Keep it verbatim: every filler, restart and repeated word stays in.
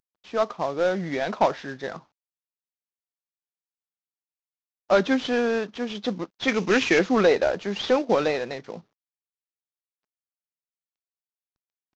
需要考个语言考试这样。呃，就是就是这不这个不是学术类的，就是生活类的那种。